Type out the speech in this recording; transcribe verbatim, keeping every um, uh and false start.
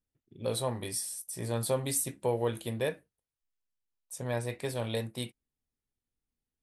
Los zombies, si son zombies tipo Walking Dead, se me hace que son lenticos.